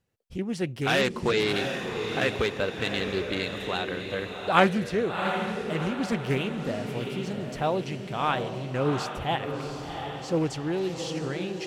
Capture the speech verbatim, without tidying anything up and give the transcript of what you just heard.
He was a game. I equate, I equate that opinion to being a flat earther. I do too. And he was a game dev. Like, he's an intelligent guy and he knows tech. So it's really strange